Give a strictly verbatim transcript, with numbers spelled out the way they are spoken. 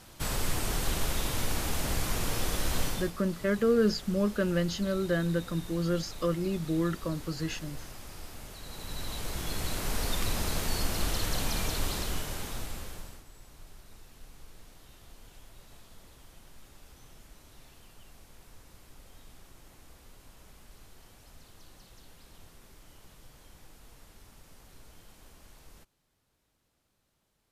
The concerto is more conventional than the composer's early bold compositions.